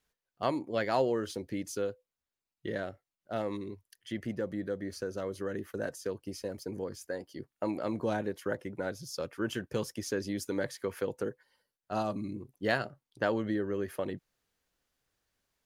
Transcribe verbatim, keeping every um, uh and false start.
I'm like, I'll order some pizza. Yeah. Um, G P W W says I was ready for that Silky Samson voice. Thank you. I'm I'm glad it's recognized as such. Richard Pilsky says use the Mexico filter. Um, yeah, that would be a really funny